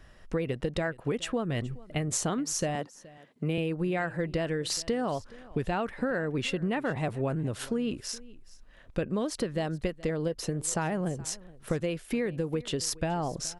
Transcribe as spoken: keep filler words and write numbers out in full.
braided the dark witch woman, and some said, Nay, we are her debtors still. Without her we should never have won the fleece. But most of them bit their lips in silence, for they feared the witch's spells.